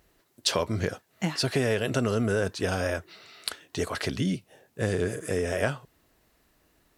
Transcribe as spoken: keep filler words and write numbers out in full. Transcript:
toppen her. Ja. Så kan jeg erindre noget med, at jeg er, det jeg godt kan lide, øh, at jeg er